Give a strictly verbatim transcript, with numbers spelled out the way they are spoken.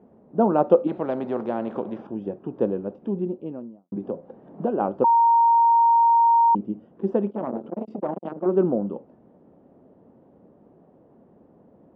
Da un lato i problemi di organico diffusi a tutte le latitudini e in ogni ambito, dall'altro che sta richiamando turisti da ogni angolo del mondo.